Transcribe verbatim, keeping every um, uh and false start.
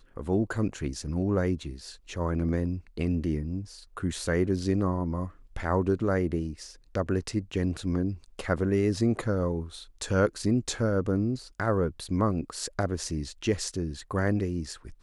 of all countries and all ages, Chinamen, Indians, crusaders in armour, powdered ladies, doubleted gentlemen, cavaliers in curls, Turks in turbans, Arabs, monks, abbesses, jesters, grandees with